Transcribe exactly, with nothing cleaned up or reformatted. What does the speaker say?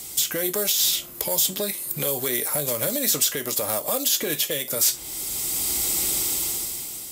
subscribers, possibly. No, wait, hang on. How many subscribers do I have? I'm just going to check this.